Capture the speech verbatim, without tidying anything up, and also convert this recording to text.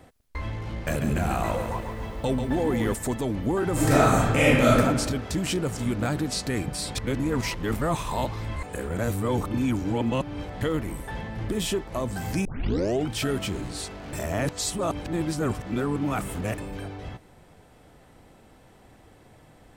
And now, a warrior for the Word of God and the Constitution of the United States, Bishop of the World Churches, and my friend.